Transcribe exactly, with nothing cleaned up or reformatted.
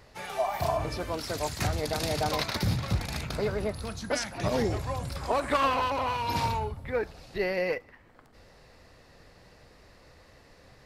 In circle, in circle. Down here, down here, down here. Right here, right here. Let's go! Let's go! Good shit!